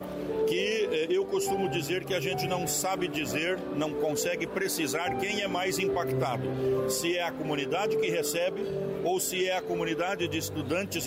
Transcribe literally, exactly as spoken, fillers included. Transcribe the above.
que eu costumo dizer que a gente não sabe dizer, não consegue precisar quem é mais impactado. Se é a comunidade que recebe ou se é a comunidade de estudantes